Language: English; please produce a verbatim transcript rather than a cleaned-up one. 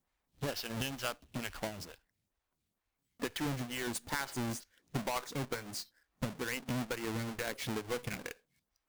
Yes, and it ends up in a closet. The two hundred years passes, the box opens, but there ain't anybody around to actually look at it.